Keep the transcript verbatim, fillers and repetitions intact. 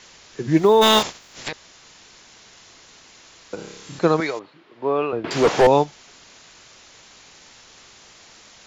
If you know economic of world and Singapore